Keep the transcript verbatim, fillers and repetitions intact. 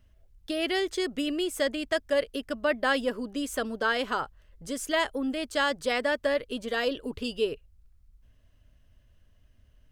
केरल च बीह्‌मीं सदी तक्कर इक बड्डा यहूदी समुदाय हा, जिसलै उं'दे चा जैदातर इजराइल उठी गे।